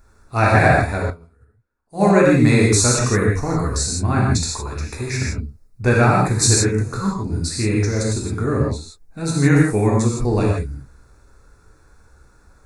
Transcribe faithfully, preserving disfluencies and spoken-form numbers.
I had, however, already made such great progress in my mystical education that I considered the compliments he addressed to the girls as mere forms of politeness.